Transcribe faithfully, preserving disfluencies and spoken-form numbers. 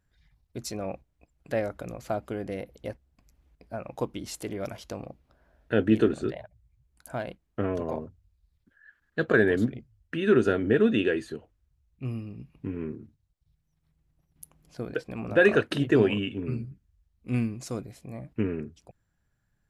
うちの大学のサークルでやあのコピーしてるような人もあ、ビートルズ。いるので、はい、あとか、あ。やっぱりね、結構そういう、ビートルズはメロディーがいいですよ。うん、うん。そうですね、もうなん誰かか聴いてもいい。日本、うん。うん、うん、そうですね。うん。